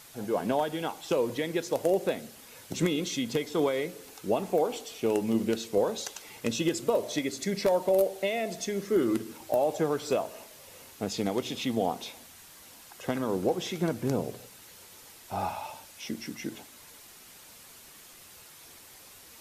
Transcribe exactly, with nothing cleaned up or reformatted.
Do I? No, I do not. So Jen gets the whole thing, which means she takes away one forced. She'll move this for us. And she gets both. She gets two charcoal and two food all to herself. Let's see now, which did she want? I'm trying to remember, what was she going to build? Ah, shoot, shoot, shoot.